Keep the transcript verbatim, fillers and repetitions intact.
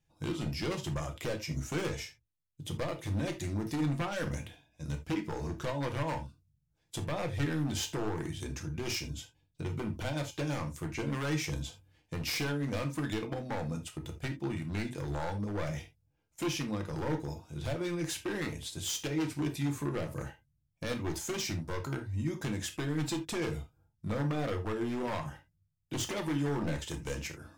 isn't just about catching fish. It's about connecting with the environment and the people who call it home. It's about hearing the stories and traditions that have been passed down for generations and sharing unforgettable moments with the people you meet along the way. Fishing like a local is having an experience that stays with you forever. And with Fishing Booker, you can experience it too, no matter where you are. Discover your next adventure